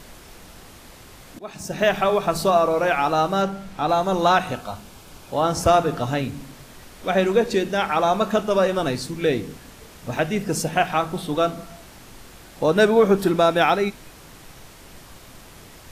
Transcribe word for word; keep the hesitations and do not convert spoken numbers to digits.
wax saxiixa waxa soo arooray calaamad calaamad laaxiqa oo aan saabiq ahayn waxay uga jeednaa calaamad ka daba imanayso leey wa xadiidka saxiixa ku sugan oo nabigu wuxuu tilmaamay calayhi